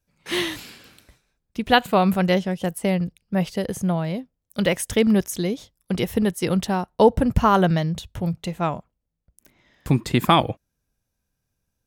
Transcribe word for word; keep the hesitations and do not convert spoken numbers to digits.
Die Plattform, von der ich euch erzählen möchte, ist neu und extrem nützlich und ihr findet sie unter open parliament punkt t v. .tv?